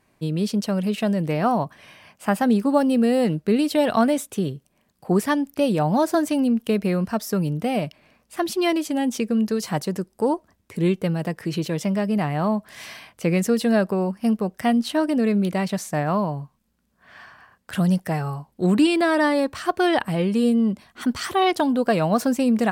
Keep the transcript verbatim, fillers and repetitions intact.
님이 신청을 해주셨는데요. 사삼이구 번님은 빌리 조엘 어네스티, 고삼 때 영어 선생님께 배운 팝송인데 삼십 년이 지난 지금도 자주 듣고 들을 때마다 그 시절 생각이 나요. 제겐 소중하고 행복한 추억의 노래입니다 하셨어요. 그러니까요. 우리나라의 팝을 알린 한 팔 할 정도가 영어 선생님들